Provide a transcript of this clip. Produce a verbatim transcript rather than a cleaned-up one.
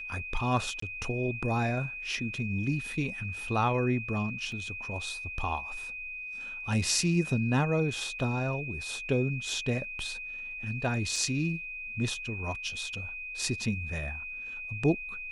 I passed a tall briar, shooting leafy and flowery branches across the path. I see the narrow stile with stone steps, and I see Mister Rochester sitting there, a book